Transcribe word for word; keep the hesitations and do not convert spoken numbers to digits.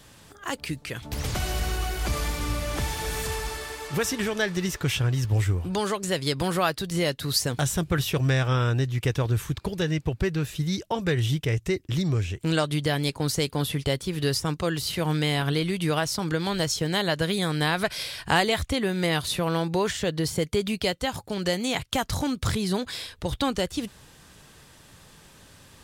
à Cuques. Voici le journal d'Élise Cochin. Élise, bonjour. Bonjour Xavier, bonjour à toutes et à tous. À Saint-Paul-sur-Mer, un éducateur de foot condamné pour pédophilie en Belgique a été limogé. Lors du dernier conseil consultatif de Saint-Paul-sur-Mer, l'élu du Rassemblement national, Adrien Nave, a alerté le maire sur l'embauche de cet éducateur condamné à quatre ans de prison pour tentative